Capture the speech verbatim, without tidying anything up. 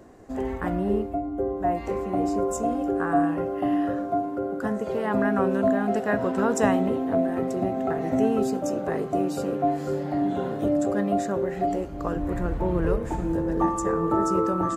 আমি বাড়িতে ফিরে এসেছি আর ওখান থেকে আমরা নন্দনকানন থেকে আর কোথাও যাইনি, আমরা ডিরেক্ট বাড়িতেই এসেছি। বাড়িতে এসে একটুখানি সবার সাথে গল্প টল্প হলো, সন্ধ্যাবেলা চা হলো, যেহেতু আমরা